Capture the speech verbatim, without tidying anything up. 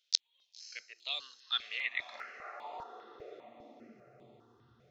Капитан Америка.